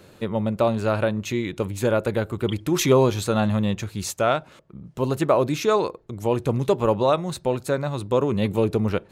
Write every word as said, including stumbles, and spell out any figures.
momentálne v zahraničí, to vyzerá tak, ako keby tušil, že sa na ňo niečo chystá. Podľa teba odišiel kvôli tomuto problému z policajného zboru? Nie kvôli tomu, že